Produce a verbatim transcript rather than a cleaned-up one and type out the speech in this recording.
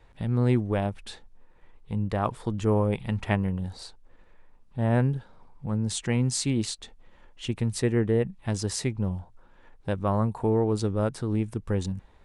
Emily wept in doubtful joy and tenderness, and, when the strain ceased, she considered it as a signal that Valancourt was about to leave the prison.